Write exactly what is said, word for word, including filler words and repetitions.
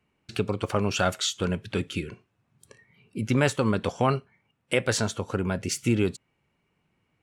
και πρωτοφανούς αύξηση των επιτοκίων. Οι τιμές των μετοχών έπεσαν στο χρηματιστήριο